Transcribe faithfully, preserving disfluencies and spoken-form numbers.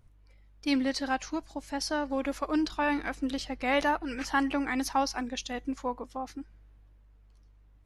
Dem Literaturprofessor wurde Veruntreuung öffentlicher Gelder und Misshandlung eines Hausangestellten vorgeworfen.